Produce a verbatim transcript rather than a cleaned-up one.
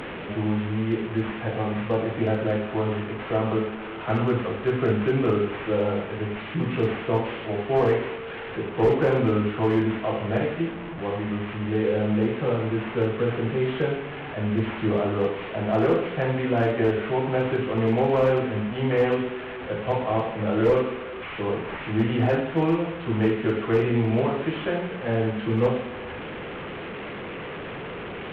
Do we, this Python, but if you have, like, for example, hundreds of different symbols, uh, the future stocks or forex, the program will show you this automatically, what we will see uh, later in this uh, presentation, and gives you alerts. And alerts can be like a short message on your mobile, an email, a pop-up, an alert. So it's really helpful to make your trading more efficient and to not